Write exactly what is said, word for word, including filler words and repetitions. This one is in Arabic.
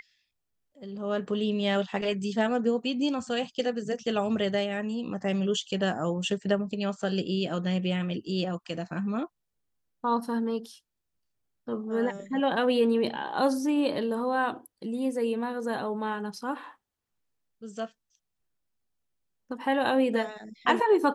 اللي هو البوليميا والحاجات دي، فاهمة؟ بي- هو بيدي نصايح كده بالذات للعمر ده، يعني ما تعملوش كده، او شوفي ده ممكن يوصل لإيه، او ده بيعمل ايه او كده، فاهمة؟ اه فهماكي. طب لا ف- حلو قوي، يعني قصدي اللي هو ليه زي مغزى او معنى، صح؟ بالظبط. طب حلو قوي ده. فحلو. عارفة